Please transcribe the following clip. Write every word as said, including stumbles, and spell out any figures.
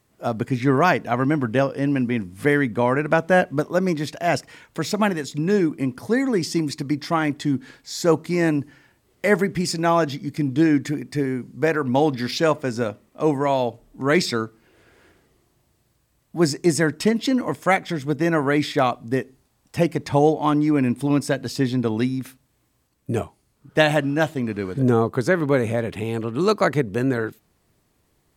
uh, because you're right. I remember Dale Inman being very guarded about that. But let me just ask, for somebody that's new and clearly seems to be trying to soak in every piece of knowledge that you can do to, to better mold yourself as a overall racer, was is there tension or fractures within a race shop that take a toll on you and influence that decision to leave? No. That had nothing to do with it? No, because everybody had it handled. It looked like it had been there